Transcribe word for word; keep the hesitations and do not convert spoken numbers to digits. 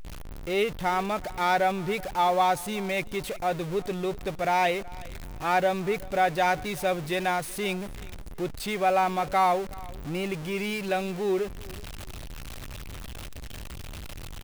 एहिठामक आरम्भिक आवासीमे किछु अद्भुत लुप्तप्राय आरम्भिक प्रजातिसभ जेना सिंह, पुच्छीवला मकाउ, नीलगिरी लङ्गुर